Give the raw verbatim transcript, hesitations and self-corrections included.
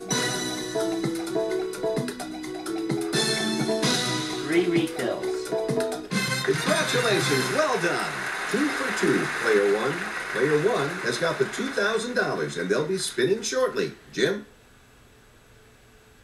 Three refills. Congratulations, well done. Two for two, player one. Player one has got the two thousand dollars, and they'll be spinning shortly. Jim?